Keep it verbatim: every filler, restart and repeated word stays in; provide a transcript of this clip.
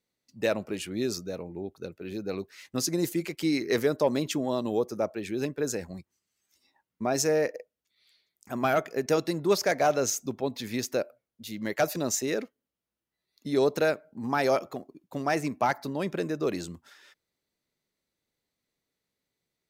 deram prejuízo, deram lucro, deram prejuízo, deram lucro. Não significa que, eventualmente, um ano ou outro dá prejuízo, a empresa é ruim. Mas é a maior... Então, eu tenho duas cagadas do ponto de vista de mercado financeiro e outra maior, com, com mais impacto no empreendedorismo.